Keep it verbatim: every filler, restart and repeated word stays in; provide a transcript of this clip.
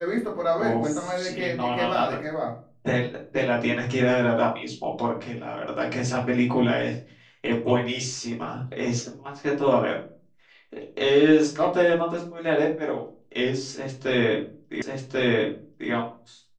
he visto por haber. Uf, Cuéntame de sí, qué, de no, qué no, va, no. de qué va. Te, te la tienes que ir a ver ahora mismo porque la verdad que esa película es, es buenísima. Es más que todo, a ver, es, no te, no te spoilearé, pero es este, es este, digamos.